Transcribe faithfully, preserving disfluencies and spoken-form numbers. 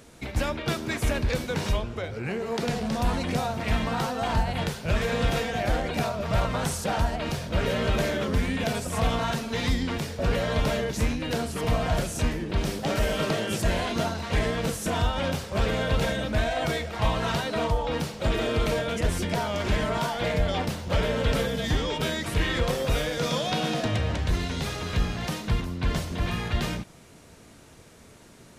Trumpet, please send in the trumpet. A little bit Monica in my life, a little bit Erica by my side, a little bit Rita's all I need, a little bit Tina's what I see, a little bit Sandra in the sun, a little bit Mary all night long, a little bit Jessica, here I am, a little bit you makes me okay.